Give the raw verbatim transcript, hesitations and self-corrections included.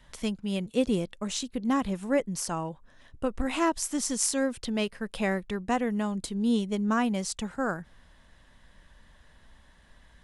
think me an idiot, or she could not have written so, but perhaps this has served to make her character better known to me than mine is to her.